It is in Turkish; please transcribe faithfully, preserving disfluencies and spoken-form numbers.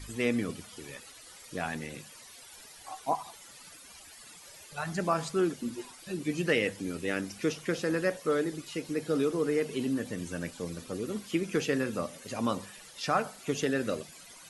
izleyemiyorduk gibi. Yani a, bence başlığı gücü de yetmiyordu. Yani köş, köşeler hep böyle bir şekilde kalıyordu. Orayı hep elimle temizlemek zorunda kalıyordum. Kiwi köşeleri de aman Shark köşeleri de alıp